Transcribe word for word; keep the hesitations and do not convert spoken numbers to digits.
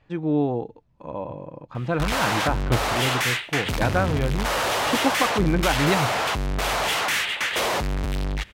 가지고 어, 감사를 하는 건 아니다. 그런 얘기도 했고 야당 의원이 축복받고 있는 거 아니냐.